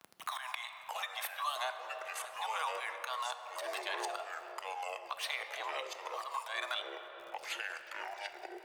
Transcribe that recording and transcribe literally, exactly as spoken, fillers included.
ഒരു ഗിഫ്റ്റ് വാങ്ങാൻ അഞ്ഞൂറ് രൂപ എടുക്കാന്ന് ഞാൻ വിചാരിച്ചതാ. പക്ഷേ എ ടി എമ്മിൽ ഒന്നും ഉണ്ടായിരുന്നില്ല.